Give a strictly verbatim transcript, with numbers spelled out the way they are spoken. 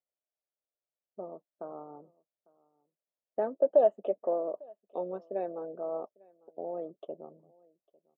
そうか。ジャンププラス結構面白い漫画多いけどな。